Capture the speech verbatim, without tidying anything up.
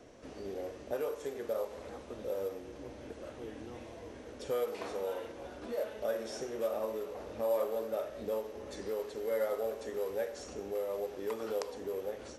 You know, I don't think about um, terms or. I just think about how the how I want that note to go to where I want it to go next and where I want the other note to go next.